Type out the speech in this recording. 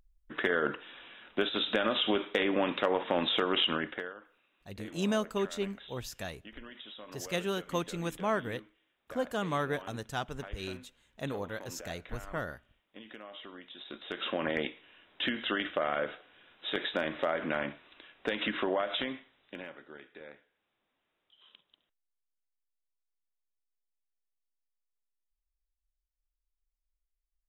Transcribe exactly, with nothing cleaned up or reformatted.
repaired. This is Dennis with A one Telephone Service and Repair. I do email coaching or Skype. You can reach us on the to schedule a coaching with Margaret, click on Margaret on the top of the page and order a Skype with her. And you can also reach us at six one eight, two three five, six nine five nine. Thank you for watching, and have a great day.